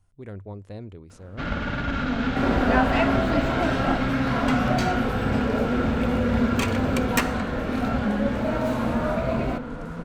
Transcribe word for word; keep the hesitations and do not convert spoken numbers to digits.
We don't want them, do we, Sarah?